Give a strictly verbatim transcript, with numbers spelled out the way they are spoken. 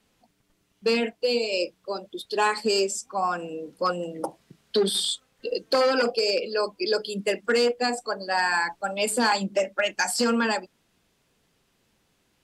verte con tus trajes, con, con tus todo lo que lo, lo que interpretas, con la con esa interpretación maravillosa